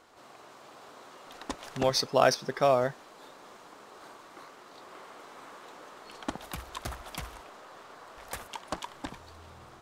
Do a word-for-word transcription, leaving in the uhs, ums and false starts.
More supplies for the car.